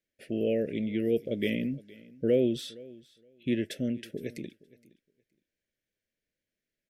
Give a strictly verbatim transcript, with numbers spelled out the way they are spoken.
war in Europe again rose, he returned to Italy.